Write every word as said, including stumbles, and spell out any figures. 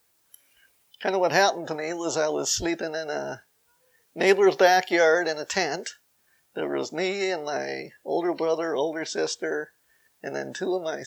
Kind of what happened to me was I was sleeping in a neighbor's backyard in a tent. There was me and my older brother, older sister, and then two of my